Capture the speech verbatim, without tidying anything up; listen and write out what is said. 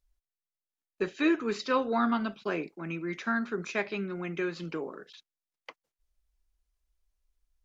The food was still warm on the plate when he returned from checking the windows and doors.